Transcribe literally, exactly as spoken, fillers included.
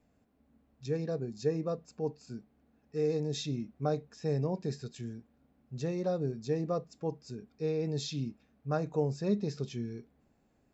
ジェイラブ ジェイバッツ ポッツ エーエヌシー マイク性能テスト中。ジェイラブ ジェイバッツ ポッツ エーエヌシー マイク音声テスト中。